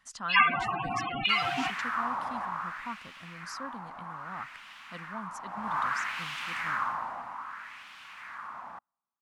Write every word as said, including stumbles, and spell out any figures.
This time reached the basement door, she took our key from her pocket and, inserting it in the lock, at once admitted us into the room.